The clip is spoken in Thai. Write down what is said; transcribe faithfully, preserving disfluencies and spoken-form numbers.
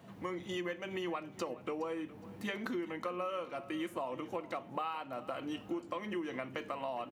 มึงอีเวนต์มันมีวันจบด้วยเที่ยงคืนมันก็เลิกอะตีสองทุกคนกลับบ้านอะแต่อันนี้กูต้องอยู่อย่างนั้นไปตลอด